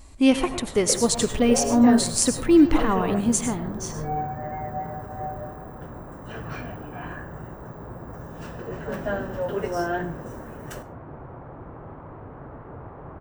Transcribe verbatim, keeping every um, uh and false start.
The effect of this was to place almost supreme power in his hands.